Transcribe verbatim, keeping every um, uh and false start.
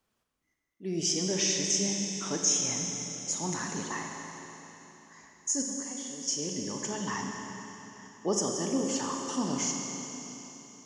旅行的时间和钱从哪里来？自从开始写旅游专栏，我走在路上碰到